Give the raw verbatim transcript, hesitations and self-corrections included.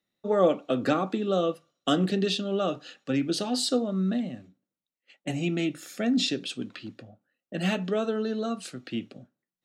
world, agape love, unconditional love, but he was also a man. And he made friendships with people and had brotherly love for people.